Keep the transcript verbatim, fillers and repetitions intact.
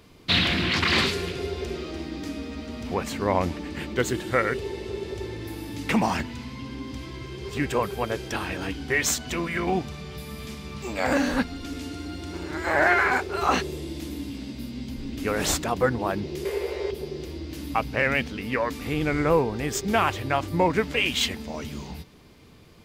What's wrong? Does it hurt? Come on. You don't want to die like this, do you? You're a stubborn one. Apparently, your pain alone is not enough motivation for you.